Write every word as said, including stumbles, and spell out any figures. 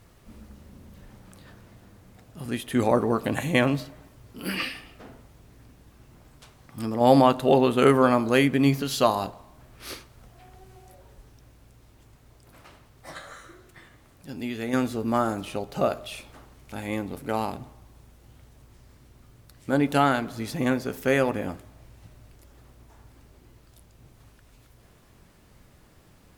of these two hard-working hands. And when all my toil is over and I'm laid beneath the sod, and these hands of mine shall touch the hands of God. Many times these hands have failed him.